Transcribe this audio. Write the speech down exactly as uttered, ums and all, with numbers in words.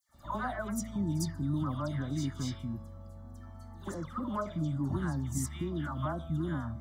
Cover everything you need to know about their relationship. To explain what will be when I will be saying about Luna.